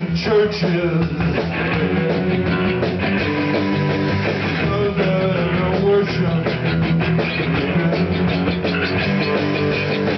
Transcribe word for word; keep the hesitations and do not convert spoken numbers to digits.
Churches, those that worship.